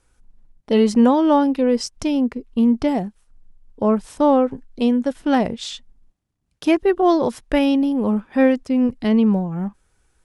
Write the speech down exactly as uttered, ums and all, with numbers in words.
There is no longer a sting in death or thorn in the flesh, capable of paining or hurting any more.